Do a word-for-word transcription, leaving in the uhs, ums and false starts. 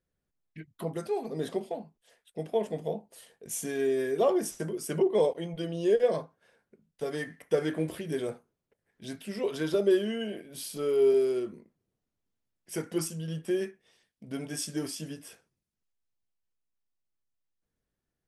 Complètement, non mais je comprends. Je comprends, je comprends. C'est non mais c'est beau, c'est beau quand une demi-heure, t'avais t'avais compris déjà. J'ai toujours, j'ai jamais eu ce, cette possibilité de me décider aussi vite.